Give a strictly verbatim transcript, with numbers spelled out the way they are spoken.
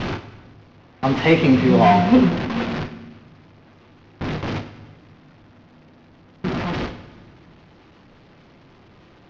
I'm taking too long.